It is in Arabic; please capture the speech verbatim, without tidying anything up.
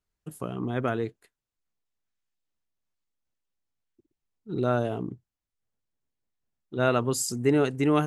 فما عيب عليك. لا يا عم. لا لا، بص اديني اديني واحدة